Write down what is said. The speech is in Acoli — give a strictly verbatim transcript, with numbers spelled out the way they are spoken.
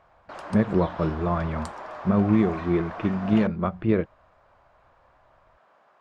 me gwoko lonyo ma wiye owil ki gin ma pire